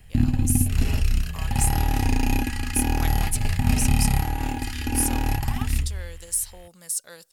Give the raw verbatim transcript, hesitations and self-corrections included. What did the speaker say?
else. Honestly, once again, I'm so sorry. So after this whole Miss Earth